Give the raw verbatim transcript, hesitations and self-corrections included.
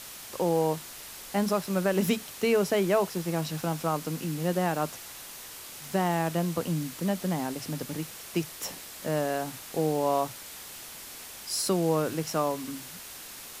Och en sak som är väldigt viktig att säga också till kanske framförallt de yngre, det är att världen på internet, den är liksom inte på riktigt. Eh, och så liksom